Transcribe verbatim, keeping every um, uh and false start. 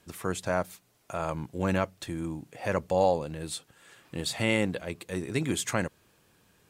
The first half um, went up to head a ball in his in his hand. I, I think he was trying to